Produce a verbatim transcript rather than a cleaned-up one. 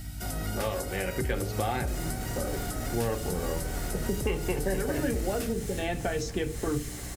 Oh man, I put you on the spot. Sorry. There really wasn't an anti-skip for